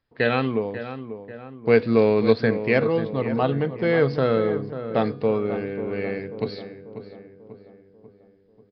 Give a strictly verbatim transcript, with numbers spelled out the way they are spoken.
que eran los, pues los, los entierros normalmente, o sea, tanto de, de, pues,